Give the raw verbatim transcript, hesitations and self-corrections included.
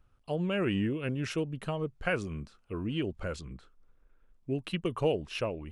I'll marry you and you shall become a peasant, a real peasant. We'll keep a colt, shall we?